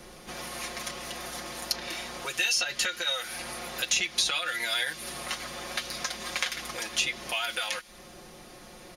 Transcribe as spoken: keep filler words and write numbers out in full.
With this, I took a, a cheap soldering iron, a cheap five dollar